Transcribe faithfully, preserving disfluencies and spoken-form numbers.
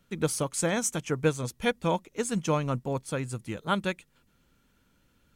The success that your business pep talk is enjoying on both sides of the Atlantic,